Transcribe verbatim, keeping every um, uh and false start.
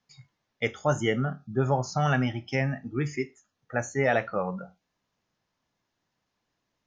est troisième, devançant l'Américaine Griffith, placée à la corde.